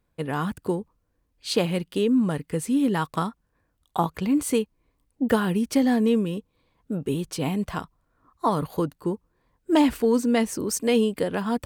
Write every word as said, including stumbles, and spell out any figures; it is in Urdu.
رات کو شہر کے مرکزی علاقہ آکلینڈ سے گاڑی چلانے میں بے چین تھا اور خود کو محفوظ محسوس نہیں کر رہا تھا۔